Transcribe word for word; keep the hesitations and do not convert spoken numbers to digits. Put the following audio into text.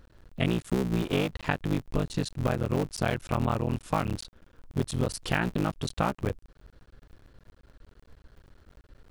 Any food we ate had to be purchased by the roadside from our own funds, which was scant enough to start with.